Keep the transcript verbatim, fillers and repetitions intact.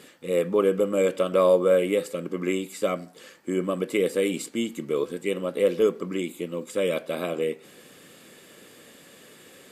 Eh, både bemötande av eh, gästande publik samt hur man beter sig i speakerbåset genom att elda upp publiken och säga att det här är